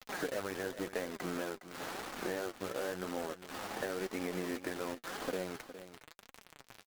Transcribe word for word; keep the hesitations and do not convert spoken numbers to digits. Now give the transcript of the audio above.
everything milk, we have animals, everything you need to know, drink.